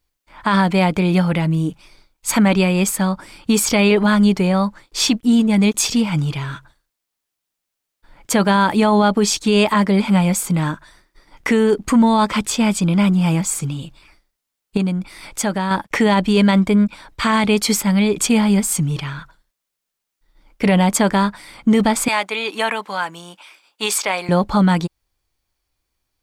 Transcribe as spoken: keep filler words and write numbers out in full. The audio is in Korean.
아합의 아들 여호람이 사마리아에서 이스라엘 왕이 되어 십이 년을 치리하니라. 저가 여호와 보시기에 악을 행하였으나 그 부모와 같이 하지는 아니하였으니 이는 저가 그 아비에 만든 바알의 주상을 제하였음이라. 그러나 저가 느밧의 아들 여로보암이 이스라엘로 범하기